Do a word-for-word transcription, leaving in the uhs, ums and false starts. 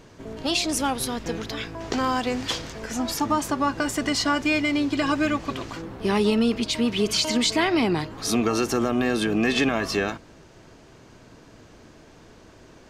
Ne işiniz var bu saatte burada? Narin, kızım sabah sabah gazetede Şadiye ile ilgili haber okuduk. Ya yemeyip içmeyip yetiştirmişler mi hemen? Kızım gazeteler ne yazıyor? Ne cinayeti ya?